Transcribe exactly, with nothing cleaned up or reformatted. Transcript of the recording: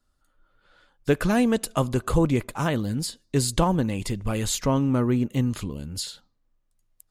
The climate of the Kodiak Islands is dominated by a strong marine influence.